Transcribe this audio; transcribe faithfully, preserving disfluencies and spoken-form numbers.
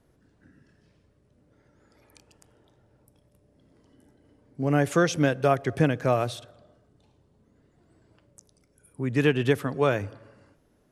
When I first met Doctor Pentecost, we did it a different way.